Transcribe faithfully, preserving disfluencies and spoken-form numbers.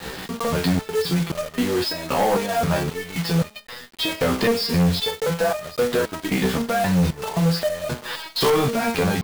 But do this week, you were saying, oh yeah, man, you need to check out this and check out that. It's like there could be different bands on this. So I went back and I